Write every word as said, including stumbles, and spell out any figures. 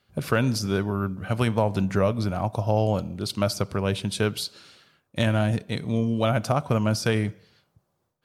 had friends that were heavily involved in drugs and alcohol and just messed up relationships. And I, it, when I talk with them, I say,